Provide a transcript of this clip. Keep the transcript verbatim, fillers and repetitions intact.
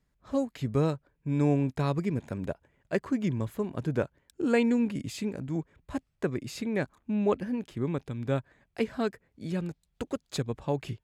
ꯍꯧꯈꯤꯕ ꯅꯣꯡ ꯇꯥꯕꯒꯤ ꯃꯇꯝꯗ ꯑꯩꯈꯣꯏꯒꯤ ꯃꯐꯝ ꯑꯗꯨꯗ ꯂꯩꯅꯨꯡꯒꯤ ꯏꯁꯤꯡ ꯑꯗꯨ ꯐꯠꯇꯕ ꯏꯁꯤꯡꯅ ꯃꯣꯠꯍꯟꯈꯤꯕ ꯃꯇꯝꯗ ꯑꯩꯍꯥꯛ ꯌꯥꯝꯅ ꯇꯨꯀꯠꯆꯕ ꯐꯥꯎꯈꯤ ꯫